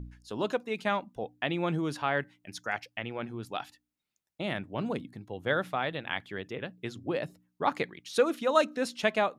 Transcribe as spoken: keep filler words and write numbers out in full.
So look up the account, pull anyone who was hired, and scratch anyone who was left. And one way you can pull verified and accurate data is with Rocket Reach. So if you like this, check out